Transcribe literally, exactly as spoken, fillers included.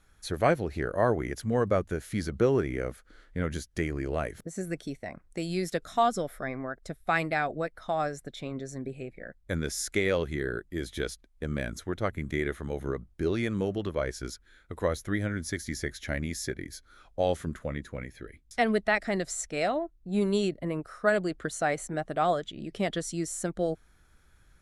survival here, are we? It's more about the feasibility of, you know, just daily life. This is the key thing. They used a causal framework to find out what caused the changes in behavior. And the scale here is just immense. We're talking data from over a billion mobile devices across three hundred sixty-six Chinese cities, all from twenty twenty-three. And with that kind of scale, you need an incredibly precise methodology. You can't just use simple